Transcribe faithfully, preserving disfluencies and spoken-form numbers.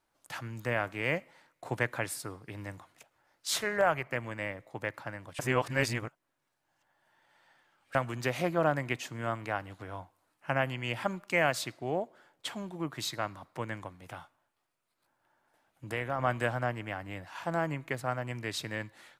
담대하게 고백할 수 있는 겁니다. 신뢰하기 때문에 고백하는 거죠. 그래서 그냥 문제 해결하는 게 중요한 게 아니고요, 하나님이 함께 하시고 천국을 그 시간 맛보는 겁니다. 내가 만든 하나님이 아닌 하나님께서 하나님 되시는